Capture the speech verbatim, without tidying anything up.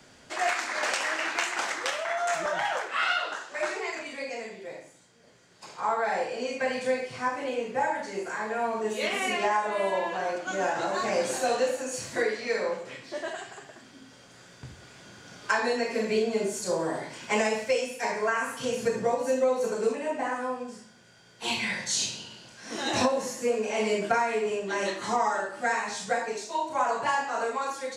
Raise your hand if you drink energy drinks. All right. Anybody drink caffeinated beverages? I know this yeah. is Seattle. Like, yeah. Okay. So this is for you. I'm in the convenience store and I face a glass case with rows and rows of aluminum-bound energy, posting and inviting like car crash wreckage, full throttle, bad mother, monster.